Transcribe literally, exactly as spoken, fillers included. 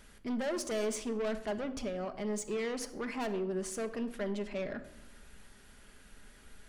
In those days he wore a feathered tail, and his ears were heavy with a silken fringe of hair.